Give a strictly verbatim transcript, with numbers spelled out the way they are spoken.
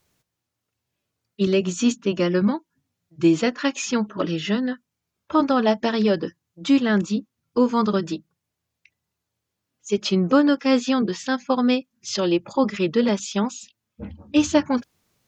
Il existe également des attractions pour les jeunes pendant la période du lundi au vendredi. C'est une bonne occasion de s'informer sur les progrès de la science et sa contribution